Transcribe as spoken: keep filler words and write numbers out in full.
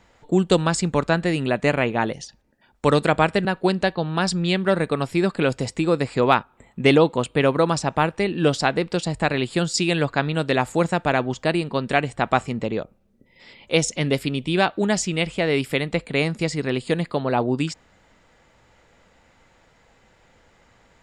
culto más importante de Inglaterra y Gales. Por otra parte, cuenta con más miembros reconocidos que los testigos de Jehová. De locos, pero bromas aparte, los adeptos a esta religión siguen los caminos de la fuerza para buscar y encontrar esta paz interior. Es, en definitiva, una sinergia de diferentes creencias y religiones como la budista,